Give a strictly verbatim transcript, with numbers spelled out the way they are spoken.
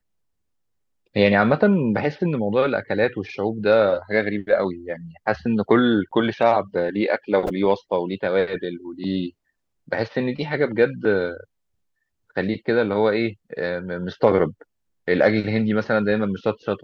يعني عامة بحس إن موضوع الأكلات والشعوب ده حاجة غريبة قوي. يعني حاسس إن كل كل شعب ليه أكلة وليه وصفة وليه توابل وليه. بحس إن دي حاجة بجد تخليك كده اللي هو إيه، آه، م- مستغرب. الأكل الهندي مثلا دايما مشطشط